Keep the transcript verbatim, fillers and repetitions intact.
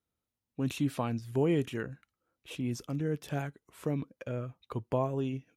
When she finds Voyager, she is under attack from a Kobali